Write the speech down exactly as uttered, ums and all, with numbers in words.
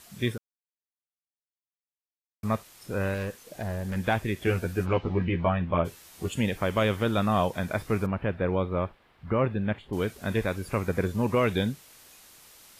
these are not uh, uh, mandatory terms that developer will be bound by. Which means if I buy a villa now and as per the maquette there was a garden next to it, and later I discovered that there is no garden,